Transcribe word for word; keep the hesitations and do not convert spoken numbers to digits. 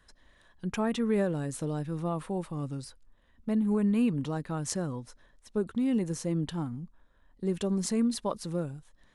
and try to realize the life of our forefathers, men who were named like ourselves, spoke nearly the same tongue, lived on the same spots of earth,